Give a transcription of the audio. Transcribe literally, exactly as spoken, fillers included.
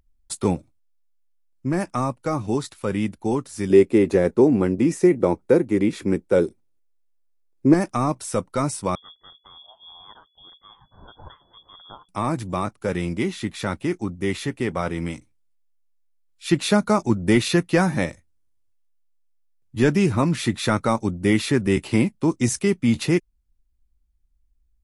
दोस्तों, मैं आपका होस्ट फरीदकोट जिले के जैतो मंडी से डॉक्टर गिरीश मित्तल। मैं आप सबका स्वागत। आज बात करेंगे शिक्षा के उद्देश्य के बारे में। शिक्षा का उद्देश्य क्या है? यदि हम शिक्षा का उद्देश्य देखें तो इसके पीछे